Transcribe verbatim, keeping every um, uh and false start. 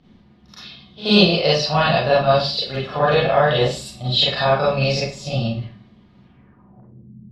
He is one of the most recorded artists in Chicago music scene.